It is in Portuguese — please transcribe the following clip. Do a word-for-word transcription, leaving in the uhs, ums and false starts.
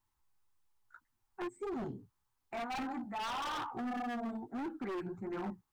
Assim, ela me dá um, um emprego, entendeu?